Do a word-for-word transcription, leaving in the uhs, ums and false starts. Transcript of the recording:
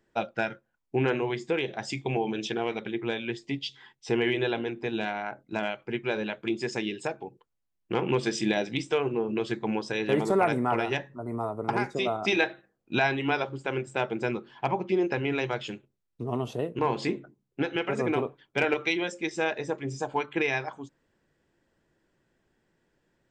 adaptar una nueva historia. Así como mencionaba la película de Lilo y Stitch, se me viene a la mente la, la película de La princesa y el sapo, ¿no? No sé si la has visto, no, no sé cómo se haya He visto llamado la por, por animada, allá. la animada, pero no he Ajá, visto sí, sí, la... la, la animada justamente estaba pensando. ¿A poco tienen también live action? No, no sé. No, ¿sí? Me, me parece que Pero tú no. lo- Pero lo que iba es que esa, esa princesa fue creada justamente